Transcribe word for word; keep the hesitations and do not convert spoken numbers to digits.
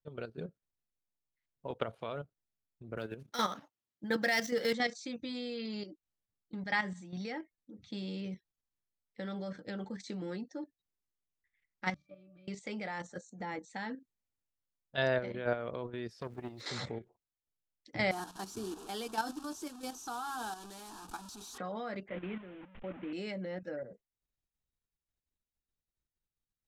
No Brasil? Ou pra fora? No Brasil? Ó, no Brasil, eu já tive em Brasília, que eu não, go- eu não curti muito. Achei meio sem graça a cidade, sabe? É, eu É, já ouvi sobre isso um pouco. é, assim, é legal de você ver só, né, a parte histórica ali do poder, né, da,